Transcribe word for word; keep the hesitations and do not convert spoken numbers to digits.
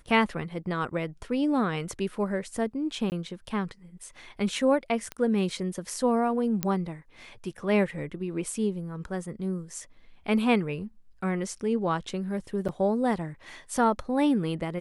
Catherine had not read three lines before her sudden change of countenance and short exclamations of sorrowing wonder declared her to be receiving unpleasant news, and Henry, earnestly watching her through the whole letter, saw plainly that